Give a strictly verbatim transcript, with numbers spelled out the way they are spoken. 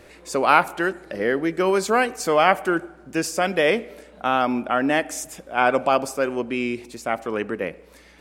So after, here we go is right. So after this Sunday, um, our next adult Bible study will be just after Labor Day.